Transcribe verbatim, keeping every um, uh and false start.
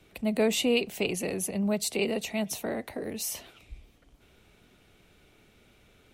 Negotiate phases in which data transfer occurs.